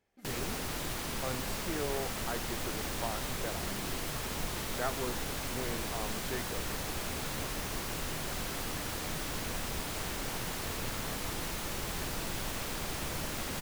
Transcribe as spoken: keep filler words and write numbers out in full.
until I get to the spot that I need. That was when um, Jacob